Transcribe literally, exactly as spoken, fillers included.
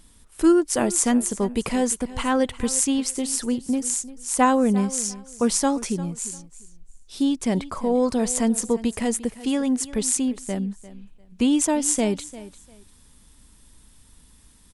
Foods are sensible because the palate perceives their sweetness, sourness, or saltiness. Heat and cold are sensible because the feelings perceive them. These are said